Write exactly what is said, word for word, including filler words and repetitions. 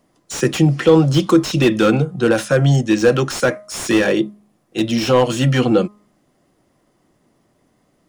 C'est une plante dicotylédone de la famille des Adoxaceae et du genre Viburnum.